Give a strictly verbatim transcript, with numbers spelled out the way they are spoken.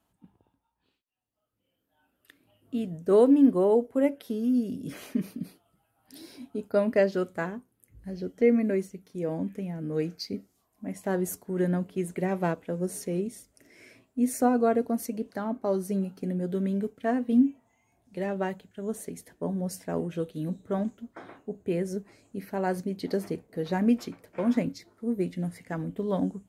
E domingou por aqui. E como que a Jo tá? A Jo terminou isso aqui ontem à noite, mas estava escura, não quis gravar pra vocês. E só agora eu consegui dar uma pausinha aqui no meu domingo pra vir gravar aqui pra vocês, tá bom? Mostrar o joguinho pronto, o peso e falar as medidas dele, que eu já medi, tá bom, gente? Pro vídeo não ficar muito longo,